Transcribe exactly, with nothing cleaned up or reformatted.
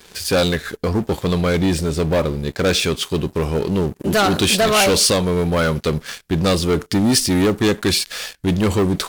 в соціальних групах воно має різне забарвлення. Краще от сходу про, ну, да, уточнити, що саме ми маємо там під назвою активістів. Я б якось від нього відходив.